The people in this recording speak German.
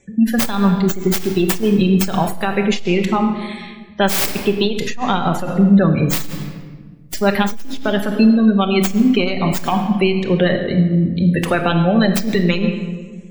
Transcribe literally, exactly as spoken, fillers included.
Versammlung, die sich das Gebetsleben eben zur Aufgabe gestellt haben, dass Gebet schon auch eine Verbindung ist. Zwar keine sichtbare Verbindung, wenn ich jetzt hingehe ans Krankenbett oder in, in betreubaren Wohnen zu den Menschen,